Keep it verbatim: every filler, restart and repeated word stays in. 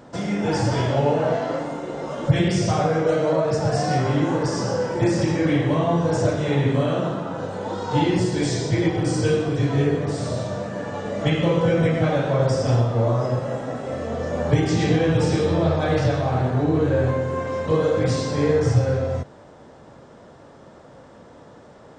Senhor, vem sarando agora estas feridas desse meu irmão, dessa minha irmã. Isso, Espírito Santo de Deus, vem tocando em cada coração agora, vem tirando, Senhor, toda raiz de amargura, toda tristeza,